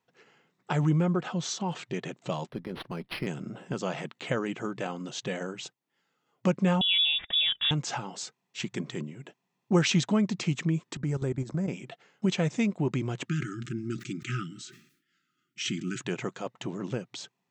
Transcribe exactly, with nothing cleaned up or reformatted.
I remembered how soft it had felt against my chin as I had carried her down the stairs. "But now, Aunt's house," she continued, "where she's going to teach me to be a lady's maid, which I think will be much better than milking cows." She lifted her cup to her lips.